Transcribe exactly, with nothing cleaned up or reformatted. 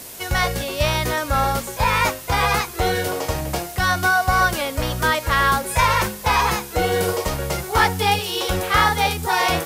You met the animals that, that moo. Come along and meet my pals that, that moo. What they eat, how they play,